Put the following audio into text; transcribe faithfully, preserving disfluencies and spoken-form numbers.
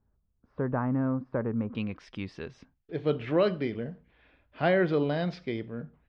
Cerdino started making excuses. If a drug dealer hires a landscaper